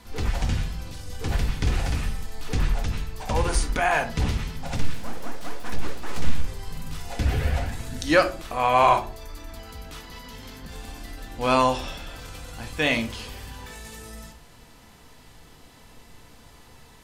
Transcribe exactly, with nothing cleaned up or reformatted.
Oh, this is bad. Yep. Ah. Oh. Well, I think